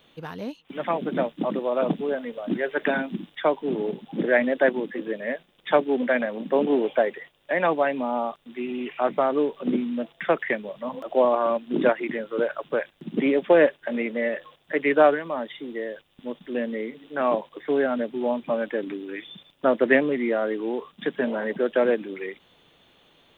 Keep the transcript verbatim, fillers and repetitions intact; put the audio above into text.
ဒီပါလေ၂၀၁၆အောက်တိုဘာလ၉ရက်နေ့မှာရဲစခန်း၆ခုကိုဒီဇိုင်းနဲ့တိုက်ဖို့စီစဉ်တယ်၆ခုမတိုက်နိုင်ဘူး၃ခုကိုတိုက်တယ်အဲနောက်ပိုင်းမှာဒီအာဆာလို့အမည်မထွက်ခင်ပေါ့နော်အကွာမူဂျာဟီဒင်ဆိုတဲ့အဖွဲ့ဒီအဖွဲ့အနေနဲ့အဲဒေသတွင်းမှာရှိတဲ့မွတ်စလင်တွေနောက်အစိုးရနဲ့ပူးပေါင်းဆောင်ရွက်တဲ့လူတွေနောက်သတင်းမီဒီယာတွေကိုစစ်စင်မှန်တွေပြောကြားတဲ့လူတွေ